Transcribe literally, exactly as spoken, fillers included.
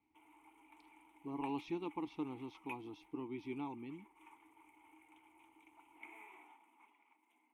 La relació de persones excloses provisionalment